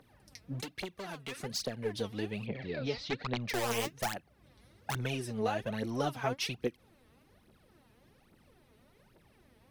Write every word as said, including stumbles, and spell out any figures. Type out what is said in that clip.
people have different standards of living here. Yes, yes you can enjoy that amazing life, and I love how cheap it